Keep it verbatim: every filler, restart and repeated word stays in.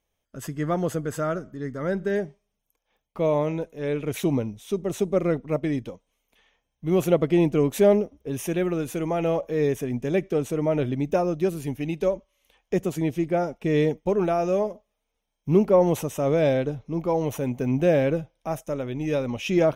Así que vamos a empezar directamente con el resumen, súper, súper rapidito. Vimos una pequeña introducción. El cerebro del ser humano es, el intelecto del ser humano es limitado, Dios es infinito. Esto significa que, por un lado, nunca vamos a saber, nunca vamos a entender hasta la venida de Moshiach,